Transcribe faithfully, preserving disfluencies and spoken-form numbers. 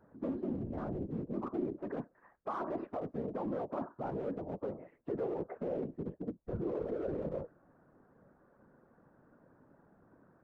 压力你可以这个八个小时你都没有办法，你为什么会觉得我可以？